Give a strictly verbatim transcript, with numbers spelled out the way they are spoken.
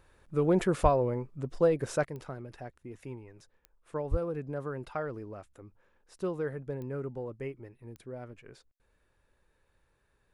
The winter following, the plague a second time attacked the Athenians, for although it had never entirely left them, still there had been a notable abatement in its ravages.